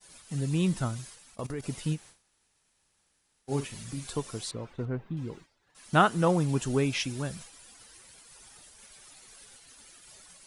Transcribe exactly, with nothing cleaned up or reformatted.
In the meantime, Abricotina Fortune betook herself to her heels, not knowing which way she went.